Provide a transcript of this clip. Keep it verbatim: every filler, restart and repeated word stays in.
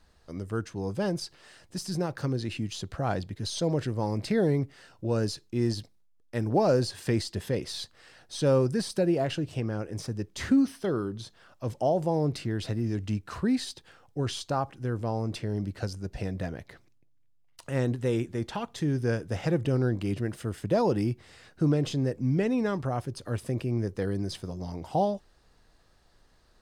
on the virtual events, this does not come as a huge surprise because so much of volunteering was, is, and was face-to-face. So this study actually came out and said that two-thirds of all volunteers had either decreased or stopped their volunteering because of the pandemic. And they they talked to the, the head of donor engagement for Fidelity, who mentioned that many nonprofits are thinking that they're in this for the long haul.